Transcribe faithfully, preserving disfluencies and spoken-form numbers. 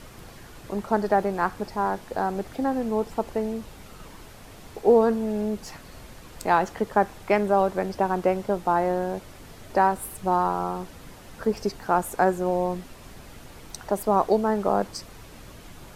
und konnte da den Nachmittag äh, mit Kindern in Not verbringen. Und ja, ich kriege gerade Gänsehaut, wenn ich daran denke, weil das war richtig krass. Also das war, oh mein Gott,